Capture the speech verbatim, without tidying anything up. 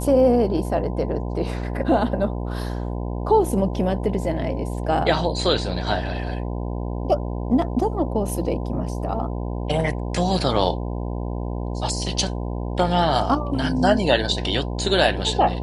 整理されてるっていうか、あの、コースも決まってるじゃないですか。いや、ほそうですよね。はいはいはい。ど、な、どのコースで行きました？えー、どうだろう。忘れちゃったな。あ、な、何がありましたっけ？ よっ つぐらいありましたよね。